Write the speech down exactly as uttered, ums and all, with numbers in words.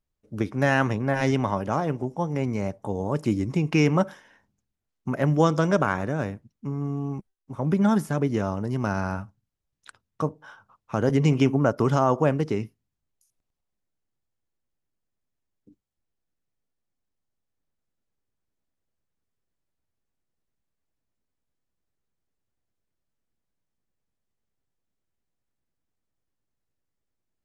Việt Nam hiện nay, nhưng mà hồi đó em cũng có nghe nhạc của chị Vĩnh Thiên Kim á, mà em quên tên cái bài đó rồi. Ừm, không biết nói sao bây giờ nữa, nhưng mà có, hồi đó Vĩnh Thiên Kim cũng là tuổi thơ của em đó chị.